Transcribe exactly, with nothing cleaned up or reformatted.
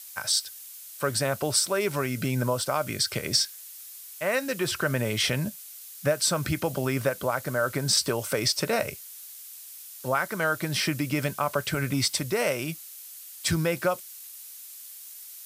past, for example, slavery being the most obvious case, and the discrimination that some people believe that Black Americans still face today. Black Americans should be given opportunities today to make up